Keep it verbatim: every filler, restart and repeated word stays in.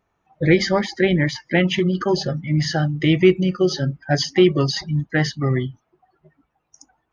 Racehorse trainers Frenchy Nicholson and his son David Nicholson had stables in Prestbury.